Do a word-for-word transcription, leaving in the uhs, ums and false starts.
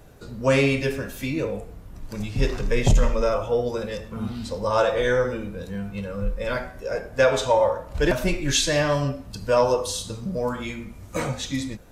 Way different feel when you hit the bass drum without a hole in it. Mm-hmm. It's a lot of air moving, yeah. you know, and I, I, that was hard. But I think your sound develops the more you, excuse me,